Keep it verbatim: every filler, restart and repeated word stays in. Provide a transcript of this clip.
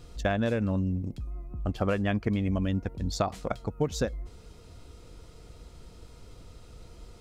genere non, non ci avrei neanche minimamente pensato. Ecco, forse